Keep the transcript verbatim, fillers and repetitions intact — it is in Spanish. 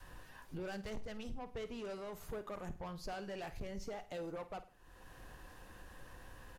Durante este mismo periodo fue corresponsal de la agencia Europa